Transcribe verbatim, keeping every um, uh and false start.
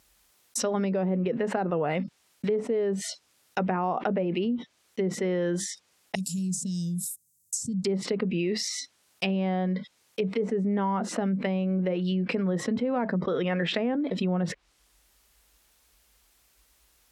So let me go ahead and get this out of the way. This is about a baby. This is a case of sadistic abuse. And if this is not something that you can listen to, I completely understand. If you want to